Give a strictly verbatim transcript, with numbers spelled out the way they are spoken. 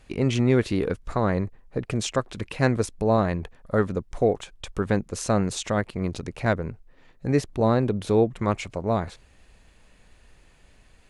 The ingenuity of Pine had constructed a canvas blind over the port to prevent the sun striking into the cabin, and this blind absorbed much of the light.